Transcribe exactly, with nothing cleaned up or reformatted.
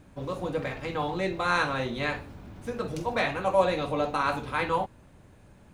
ผมก็ควรจะแบ่งให้น้องเล่นบ้างอะไรอย่างเงี้ยซึ่งแต่ผมก็แบ่งนั้นเราก็เล่นกับคนละตาสุดท้ายน้อง